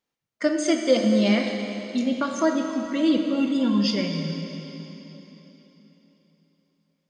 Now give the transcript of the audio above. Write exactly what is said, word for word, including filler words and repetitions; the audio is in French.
Comme cette dernière, il est parfois découpé et poli en gemme.